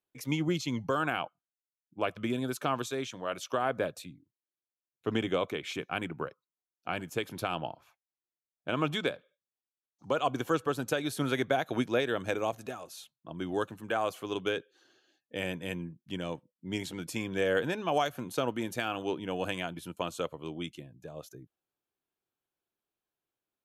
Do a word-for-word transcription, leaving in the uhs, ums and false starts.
takes me reaching burnout, like the beginning of this conversation where I described that to you, for me to go, okay, shit, I need a break. I need to take some time off. And I'm going to do that. But I'll be the first person to tell you as soon as I get back. A week later, I'm headed off to Dallas. I'll be working from Dallas for a little bit and, and you know, meeting some of the team there. And then my wife and son will be in town, and we'll, you know, we'll hang out and do some fun stuff over the weekend, Dallas State.